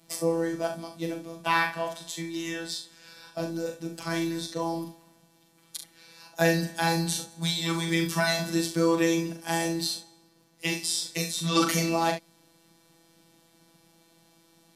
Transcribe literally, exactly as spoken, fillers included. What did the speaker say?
story about my, you know, back after two years, and the, the pain has gone. And and we you know, we've been praying for this building, and it's it's looking like